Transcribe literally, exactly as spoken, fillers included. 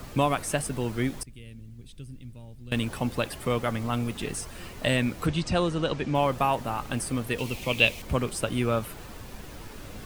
more accessible route to gaming, which doesn't involve learning complex programming languages. Um, could you tell us a little bit more about that and some of the other product products that you have